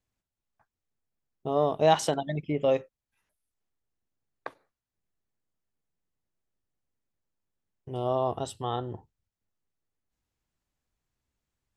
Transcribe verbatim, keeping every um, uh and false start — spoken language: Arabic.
اه، ايه احسن اغاني فيه طيب؟ اه، اسمع عنه.